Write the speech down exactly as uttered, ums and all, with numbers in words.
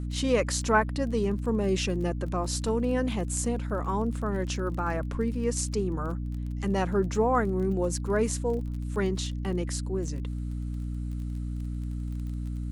She extracted the information that the Bostonian had sent her own furniture by a previous steamer and that her drawing room was graceful, French, and exquisite.